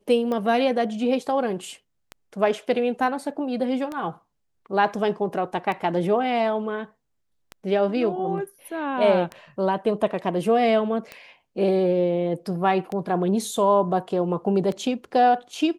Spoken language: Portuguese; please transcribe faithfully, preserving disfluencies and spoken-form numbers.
tem uma variedade de restaurantes. Tu vai experimentar nossa comida regional. Lá tu vai encontrar o tacacá da Joelma. Já ouviu? É, Nossa! lá tem o tacacá da Joelma. É, tu vai encontrar maniçoba, que é uma comida típica, tipo